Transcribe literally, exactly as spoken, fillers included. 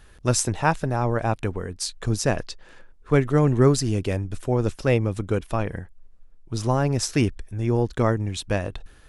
Less than half an hour afterwards, Cosette, who had grown rosy again before the flame of a good fire, was lying asleep in the old gardener's bed.